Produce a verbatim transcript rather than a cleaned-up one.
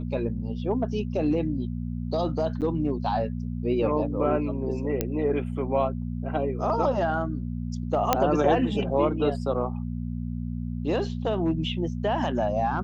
اتكلمناش، يوم ما تيجي تكلمني تقعد بقى تلومني وتعاتب فيا نقعد بقى نقرف في بعض. ايوه اه يا عم ده اه طب ما بحبش الحوار ده الصراحه يا اسطى، ومش مستاهله يا عم.